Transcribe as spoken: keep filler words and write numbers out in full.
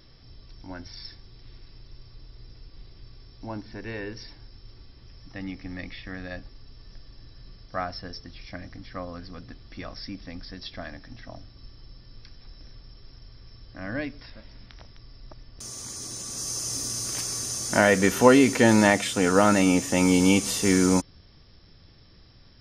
Once, once it is, then you can make sure that the process that you're trying to control is what the P L C thinks it's trying to control. Alright. Alright, before you can actually run anything, you need to